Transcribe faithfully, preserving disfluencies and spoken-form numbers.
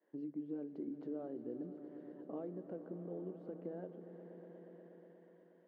güzelce icra edelim. Aynı takımda olursak eğer